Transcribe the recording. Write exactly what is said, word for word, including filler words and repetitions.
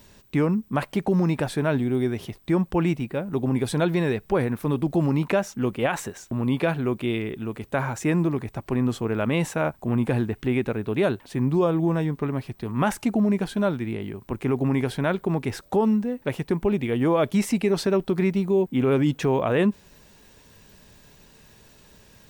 más que comunicacional, yo creo que de gestión política. Lo comunicacional viene después. En el fondo tú comunicas lo que haces, comunicas lo que, lo que estás haciendo, lo que estás poniendo sobre la mesa, comunicas el despliegue territorial. Sin duda alguna hay un problema de gestión, más que comunicacional, diría yo, porque lo comunicacional como que esconde la gestión política. Yo aquí sí quiero ser autocrítico y lo he dicho adentro.